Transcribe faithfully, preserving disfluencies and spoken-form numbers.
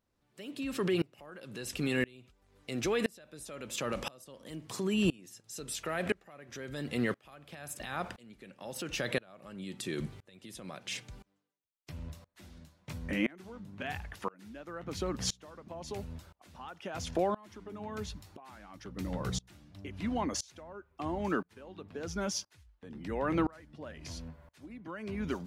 Thank you for being part of this community. Enjoy this episode of Startup Hustle, and please subscribe to Product Driven in your podcast app, and you can also check it out on YouTube. Thank you so much. And we're back for another episode of Startup Hustle, a podcast for entrepreneurs by entrepreneurs. If you want to start, own, or build a business, then you're in the right place. We bring you the